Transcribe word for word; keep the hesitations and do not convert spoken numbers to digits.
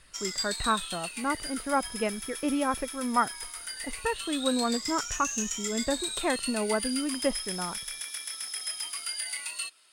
Kartashov, not to interrupt again with your idiotic remarks, especially when one is not talking to you and doesn't care to know whether you exist or not.